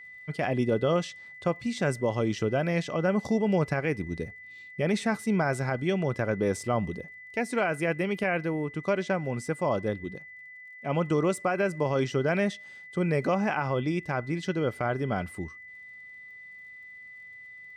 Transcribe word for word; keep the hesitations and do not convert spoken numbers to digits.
که علی داداش تا پیش از باهایی شدنش آدم خوب و معتقدی بوده. یعنی شخصی مذهبی و معتقد به اسلام بوده. کسی رو اذیت نمی‌کرده و تو کارش هم منصف و عادل بوده. اما درست بعد از باهایی شدنش تو نگاه اهالی تبدیل شده به فردی منفور.